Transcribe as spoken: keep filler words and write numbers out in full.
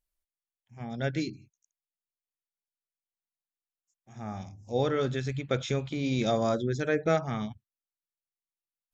हाँ, नदी। हाँ, और जैसे कि पक्षियों की आवाज वैसे टाइप का, हाँ।